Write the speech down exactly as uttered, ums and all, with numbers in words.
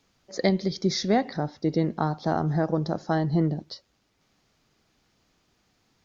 Letztendlich die Schwerkraft, die den Adler am Herunterfallen hindert.